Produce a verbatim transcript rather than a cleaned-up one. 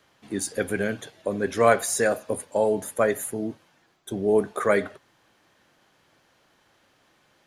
is evident on the drive south of Old Faithful toward Craigburn.